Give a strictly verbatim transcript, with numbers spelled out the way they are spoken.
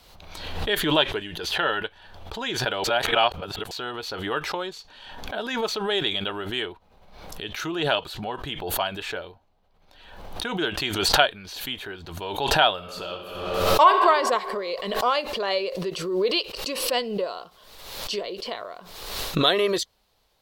If you liked what you just heard, please head over to the off service of your choice and leave us a rating and a review. It truly helps more people find the show. Tubular Teethless Titans features the vocal talents of... I'm Brian Zachary, and I play the Druidic Defender, Jay Terra. My name is